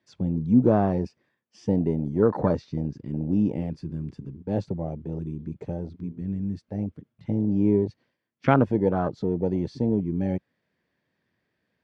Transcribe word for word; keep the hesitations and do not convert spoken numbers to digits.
It's when you guys send in your questions and we answer them to the best of our ability, because we've been in this thing for ten years trying to figure it out. So whether you're single, you're married,